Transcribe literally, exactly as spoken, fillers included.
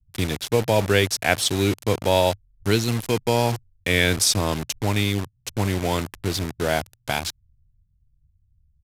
Phoenix Football Breaks, Absolute Football, Prism Football, and some twenty twenty-one Prism Draft basketball.